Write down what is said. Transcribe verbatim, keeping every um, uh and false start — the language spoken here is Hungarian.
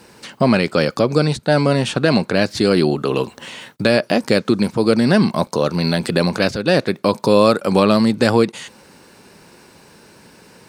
Amerikaiak Afganisztánban, és a demokrácia jó dolog. De el kell tudni fogadni, nem akar mindenki demokrácia, lehet, hogy akar valamit, de hogy